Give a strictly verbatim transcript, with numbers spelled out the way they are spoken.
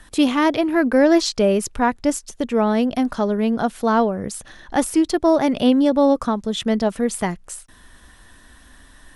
She had in her girlish days practiced the drawing and coloring of flowers, a suitable and amiable accomplishment of her sex.